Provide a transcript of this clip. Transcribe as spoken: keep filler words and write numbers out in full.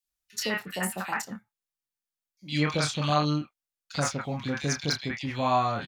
ce putem să facem? Eu personal, ca să completez perspectiva